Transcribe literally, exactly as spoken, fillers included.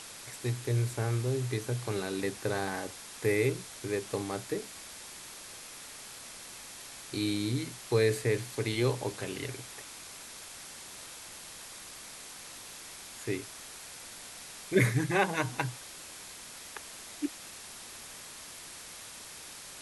Estoy pensando, empieza con la letra T de tomate y puede ser frío o caliente. Sí.